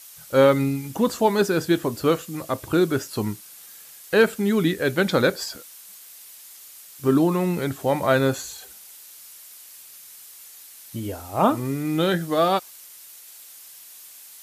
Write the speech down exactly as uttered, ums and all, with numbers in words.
Ähm, Kurzform ist, es wird vom zwölften April bis zum elften Juli Adventure Labs Belohnungen in Form eines Ja. Nicht wahr?